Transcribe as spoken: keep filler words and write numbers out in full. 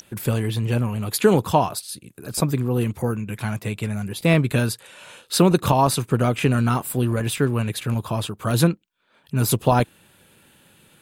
failures in general, you know, external costs. That's something really important to kind of take in and understand, because some of the costs of production are not fully registered when external costs are present. You know, supply